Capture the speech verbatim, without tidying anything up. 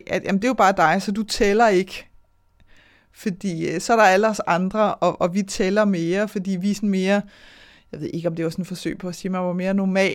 at jamen, det er jo bare dig, så du tæller ikke. Fordi så er der alle os andre, og, og vi tæller mere, fordi vi er sådan mere, jeg ved ikke, om det var sådan et forsøg på at sige, at man var mere normal,